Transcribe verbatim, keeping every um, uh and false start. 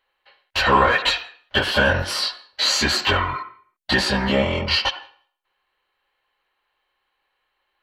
Turret defense system disengaged.